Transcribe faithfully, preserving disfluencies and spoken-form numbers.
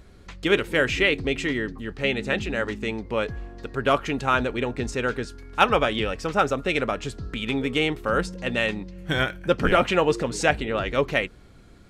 give it a fair shake. Make sure you're you're paying attention to everything, but the production time that we don't consider, because I don't know about you, like sometimes I'm thinking about just beating the game first, and then the production yeah. almost comes second. You're like, okay,